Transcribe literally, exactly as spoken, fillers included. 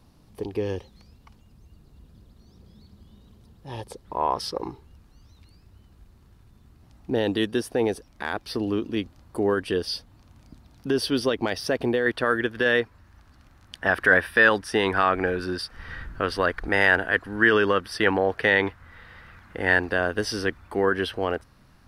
Then good. That's awesome. Man, dude, this thing is absolutely gorgeous. This was like my secondary target of the day. After I failed seeing hognoses, I was like, man, I'd really love to see a mole king. And uh, this is a gorgeous one. It's